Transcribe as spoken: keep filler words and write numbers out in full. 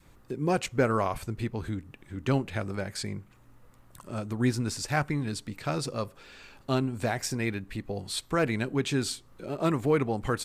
much better off than people who, who don't have the vaccine. Uh, the reason this is happening is because of unvaccinated people spreading it, which is unavoidable in parts